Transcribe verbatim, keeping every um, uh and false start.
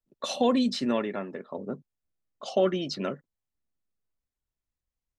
커리지널이라는 데를 가거든? 커리지널?